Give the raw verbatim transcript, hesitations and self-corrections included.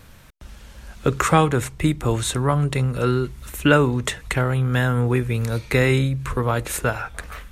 A crowd of people surrounding a float carrying men waving a gay pride flag.